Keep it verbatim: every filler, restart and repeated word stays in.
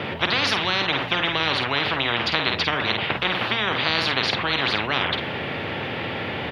The days of landing thirty miles away from your intended target in fear of hazardous craters and rocks